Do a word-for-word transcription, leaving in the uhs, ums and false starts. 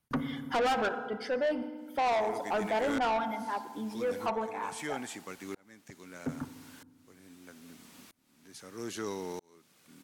However, the Tribig Falls are better known and have easier public access. Y particularmente con la, con el desarrollo